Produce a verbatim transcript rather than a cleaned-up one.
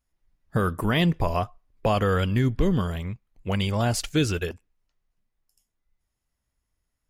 Her grandpa bought her a new boomerang when he last visited.